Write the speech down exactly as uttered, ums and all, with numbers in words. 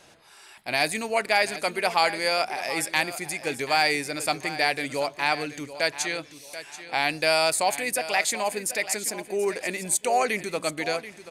And as you know what guys, computer hardware is any physical device and something that you're able to touch, and uh, software is a collection of instructions and code and installed into the computer